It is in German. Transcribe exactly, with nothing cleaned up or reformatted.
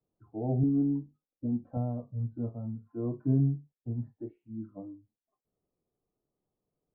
Drohungen unter unseren Völkern installieren.